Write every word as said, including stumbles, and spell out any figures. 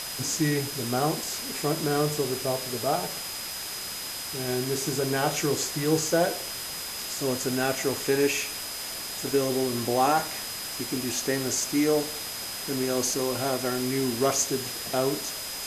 You can see the mounts, the front mounts over top of the back. And this is a natural steel set, so it's a natural finish. It's available in black. You can do stainless steel. And we also have our new rusted out